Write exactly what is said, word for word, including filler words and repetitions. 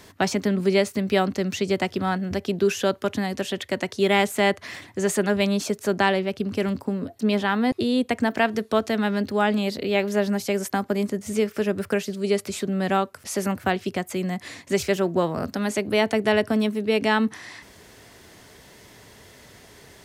właśnie tym dwudziestym piątym przyjdzie taki moment na taki dłuższy odpoczynek, troszeczkę taki reset, zastanowienie się, co dalej, w jakim kierunku zmierzamy i tak naprawdę potem ewentualnie, jak w zależności jak zostaną podjęte decyzje, żeby wkroczyć dwudziesty siódmy rok, sezon kwalifikacyjny ze świeżą głową. Natomiast jakby ja tak daleko nie wybiegam,